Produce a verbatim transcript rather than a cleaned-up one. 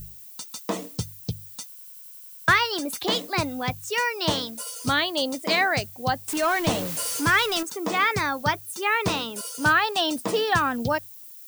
My name is Caitlin. What's your name? My name is Eric. What's your name? My name's Kanjana. What's your name? My name's Tion. What?